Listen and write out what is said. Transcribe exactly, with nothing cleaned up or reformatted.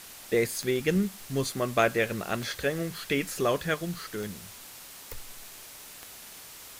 Deswegen muss man bei deren Anstrengung stets laut herumstöhnen.